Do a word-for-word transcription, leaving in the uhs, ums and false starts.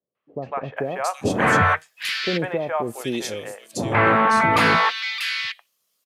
Flash F sharp. Finish off with C of two.